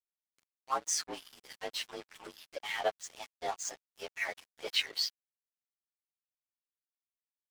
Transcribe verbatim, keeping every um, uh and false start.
One Swede eventually relieved Adams and Nelson, the American pitchers.